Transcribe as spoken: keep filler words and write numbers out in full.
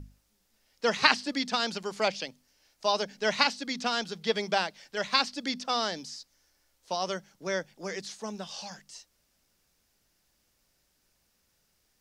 There has to be times of refreshing, Father. There has to be times of giving back. There has to be times, Father, where, where it's from the heart.